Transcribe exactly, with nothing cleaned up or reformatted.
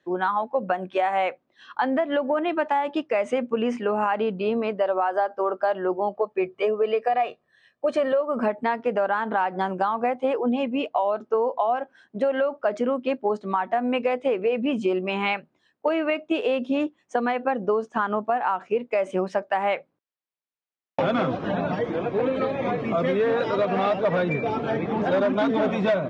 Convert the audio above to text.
गुनाहों को बंद किया है। अंदर लोगों ने बताया कि कैसे पुलिस लोहारी डी में दरवाजा तोड़कर लोगों को पीटते हुए लेकर आई। कुछ लोग घटना के दौरान राजनांदगांव गए थे, उन्हें भी और तो और जो लोग कचरू के पोस्टमार्टम में गए थे वे भी जेल में हैं। कोई व्यक्ति एक ही समय पर दो स्थानों पर आखिर कैसे हो सकता है, है ना? अब ये रघुनाथ का भाई है, रघुनाथ का भतीजा है।